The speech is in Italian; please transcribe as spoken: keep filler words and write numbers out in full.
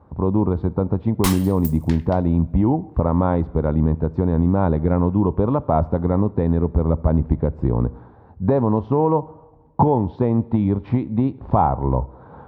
produrre settantacinque milioni di quintali in più fra mais per alimentazione animale, grano duro per la pasta, grano tenero per la panificazione. Devono solo consentirci di farlo.